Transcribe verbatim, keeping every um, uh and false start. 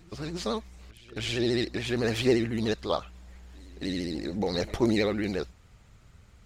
ça. J'ai mes vieilles lunettes là. Et, bon, mes premières lunettes.